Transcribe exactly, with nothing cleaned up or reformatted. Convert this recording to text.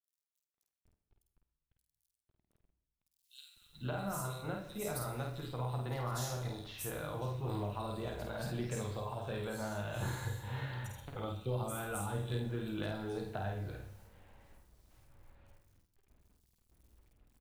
لا انا عن نفسي انا عن نفسي بصراحه الدنيا معايا ما كانتش واصله للمرحله دي، يعني انا اهلي كانوا بصراحه سايبانا مفتوحه بقى، لو عايز تنزل اعمل اللي انت عايزه.